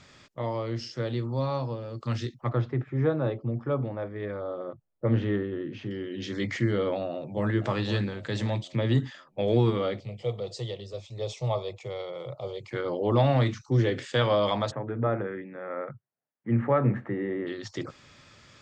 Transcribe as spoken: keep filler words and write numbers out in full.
Alors, heu, je suis allé voir, heu, quand j'ai enfin, quand j'étais plus jeune avec mon club, on avait, heu, comme j'ai j'ai j'ai vécu, heu, en banlieue parisienne, heu, quasiment toute ma vie. En gros, heu, avec mon club, bah, tu sais, il y a les affiliations avec, heu, avec, heu, Roland et du coup, j'avais pu faire, heu, ramasseur de balles, heu, une, heu, une fois donc c'était c'était